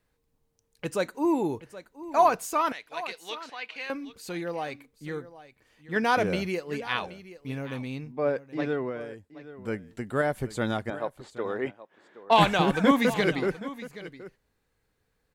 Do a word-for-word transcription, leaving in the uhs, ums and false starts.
It's like, ooh, it's like, ooh, oh, it's Sonic. Like, oh, it looks Sonic. like him. Looks so, like you're like, so you're, you're like, you're not yeah. immediately you're not out. Immediately you know what out. I mean? But like, either way, like, either the, way, the graphics the, are not going to help the story. Oh, no, the movie's going to be, the movie's going to be.